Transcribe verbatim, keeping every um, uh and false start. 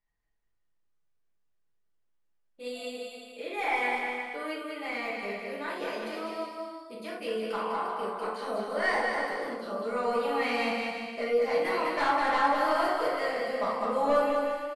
Thì ý là tôi là, kiểu, tôi nói vậy chứ thì trước thì có, kiểu, có thử á, tôi cũng từng thử rồi nhưng mà tại vì thấy nó hông đâu vào đâu hết cho nên là tôi bỏ luôn.